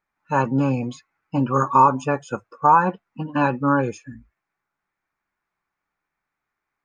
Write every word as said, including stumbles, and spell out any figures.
had names and were objects of pride and admiration.